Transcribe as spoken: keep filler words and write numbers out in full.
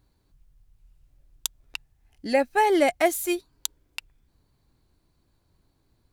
Le ƒe le esi.